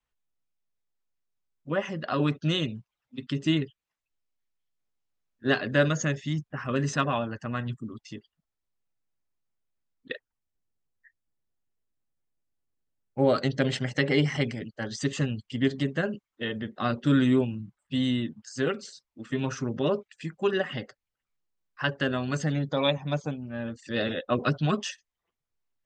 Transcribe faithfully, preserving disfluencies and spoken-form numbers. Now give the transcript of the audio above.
واحد او اتنين بالكتير. لا ده مثلا فيه حوالي سبعة ولا تمانية في الأوتيل. لا، هو انت مش محتاج اي حاجة، انت الريسبشن كبير جدا، آه، بيبقى طول اليوم في ديزرتس وفي مشروبات في كل حاجة. حتى لو مثلا انت رايح مثلا في اوقات ماتش،